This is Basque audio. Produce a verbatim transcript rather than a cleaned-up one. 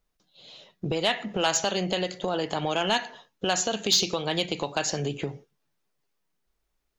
Berak plazer intelektual eta moralak plazer fisikoen gainetik kokatzen ditu.